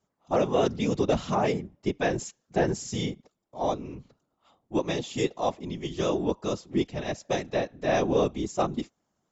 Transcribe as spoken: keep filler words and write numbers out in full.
However, due to the high dependency on workmanship of individual workers, we can expect that there will be some